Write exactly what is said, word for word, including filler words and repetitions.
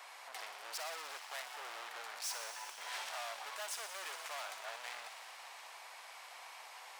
There's always a prank that we were doing, so, um, but that's what made it fun. I mean,